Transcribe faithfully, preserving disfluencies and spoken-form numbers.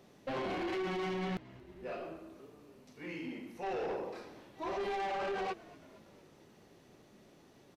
Yeah. Three, four.